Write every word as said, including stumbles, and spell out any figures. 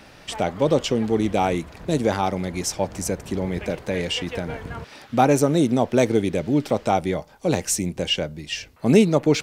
Badacsonyból idáig negyvenhárom egész hat kilométert teljesítenek. Bár ez a négy nap legrövidebb ultratávja, a legszintesebb is. A négy napos